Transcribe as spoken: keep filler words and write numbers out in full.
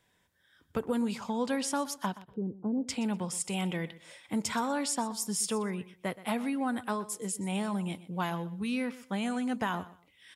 But when we hold ourselves up to an unattainable standard and tell ourselves the story that everyone else is nailing it while we're flailing about,